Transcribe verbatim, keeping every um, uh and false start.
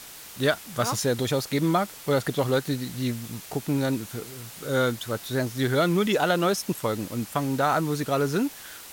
Ja, was ja? es ja durchaus geben mag. Oder es gibt auch Leute, die, die gucken dann, äh, die hören nur die allerneuesten Folgen und fangen da an, wo sie gerade sind